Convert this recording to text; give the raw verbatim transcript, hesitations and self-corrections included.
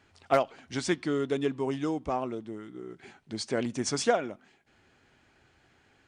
Alors, je sais que Daniel Borillo parle de, de, de stérilité sociale.